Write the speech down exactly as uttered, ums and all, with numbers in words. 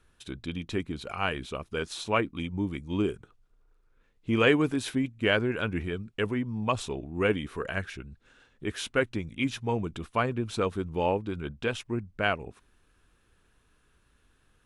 did he take his eyes off that slightly moving lid. He lay with his feet gathered under him, every muscle ready for action, expecting each moment to find himself involved in a desperate battle.